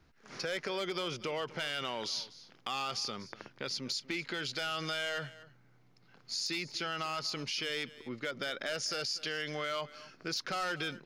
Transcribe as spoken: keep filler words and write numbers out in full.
Take a look at those door panels. Awesome. Got some speakers down there. Seats are in awesome shape. We've got that S S steering wheel. This car did